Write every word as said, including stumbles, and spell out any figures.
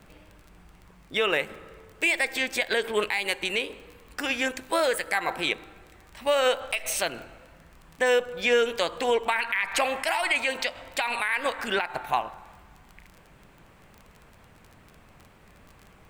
vô lệ biết đã chưa chạy lơ luôn ai là tí ní cứ dương thơ sẽ cam hợp hiệp thơ action tớp dương tổ tuôn ban à trong cái để dương trong bán nó cứ là tập hợp